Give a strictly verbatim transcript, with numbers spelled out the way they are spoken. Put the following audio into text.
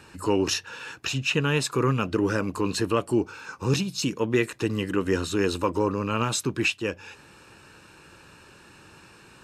Kouř. Příčina je skoro na druhém konci vlaku. Hořící objekt někdo vyhazuje z vagónu na nástupiště.